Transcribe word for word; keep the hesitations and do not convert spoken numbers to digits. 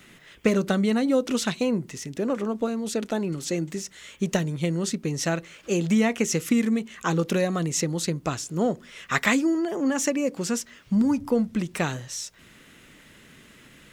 Pero también hay otros agentes, entonces nosotros no podemos ser tan inocentes y tan ingenuos y pensar el día que se firme, al otro día amanecemos en paz. No, acá hay una, una serie de cosas muy complicadas.